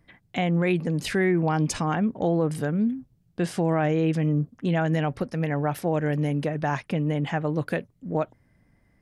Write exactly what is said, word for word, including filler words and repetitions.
and read them through one time, all of them, before I even, you know, and then I'll put them in a rough order and then go back and then have a look at what